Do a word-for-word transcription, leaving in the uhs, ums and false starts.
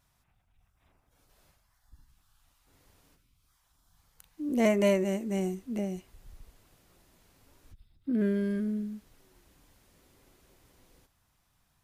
네네네네, 네. 음,